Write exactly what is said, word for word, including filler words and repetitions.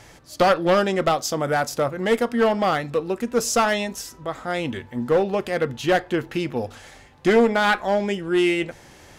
Start learning about some of that stuff and make up your own mind, but look at the science behind it and go look at objective people. Do not only read